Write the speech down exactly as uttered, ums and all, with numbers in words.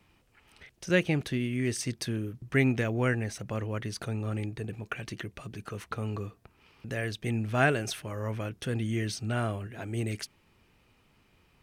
Today I came to U S C to bring the awareness about what is going on in the Democratic Republic of Congo. There has been violence for over twenty years now. I mean, ex-